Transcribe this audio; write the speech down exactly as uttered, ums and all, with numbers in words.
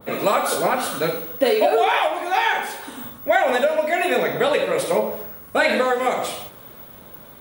Lots, lots. The, there you oh, go. Wow, look at that! Wow, they don't look anything like Billy Crystal. Thank you very much.